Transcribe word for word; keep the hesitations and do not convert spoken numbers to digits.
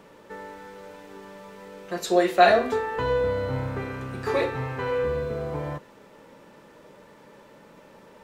That's why he failed. He quit.